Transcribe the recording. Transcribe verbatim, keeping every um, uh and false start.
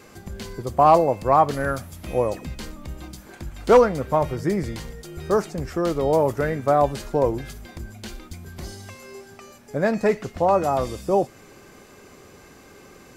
with a bottle of Robinair oil. Filling the pump is easy. First, ensure the oil drain valve is closed, and then take the plug out of the fill.